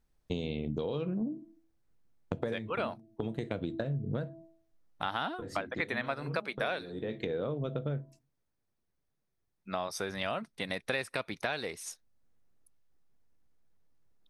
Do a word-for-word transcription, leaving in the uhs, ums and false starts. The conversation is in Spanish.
Eh, dos, ¿no? Esperen, ¿Seguro? ¿cómo, cómo que capital? What? Ajá, Pues si parece que tiene tiene más de más de un uno, pero yo capital. diría que dos, what the fuck. No, señor, tiene tres capitales.